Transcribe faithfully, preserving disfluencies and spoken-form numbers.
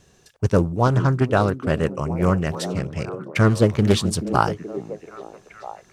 with a one hundred dollars credit on your next campaign. Terms and conditions apply.